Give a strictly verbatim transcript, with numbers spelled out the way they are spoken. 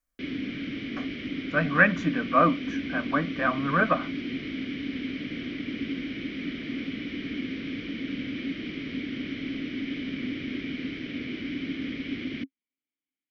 They rented a boat and went down the river.